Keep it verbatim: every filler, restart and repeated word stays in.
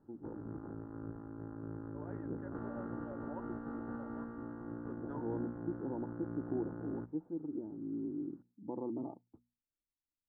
هو مش خسر، هو ما خسرش كورة، هو خسر يعني بره الملعب.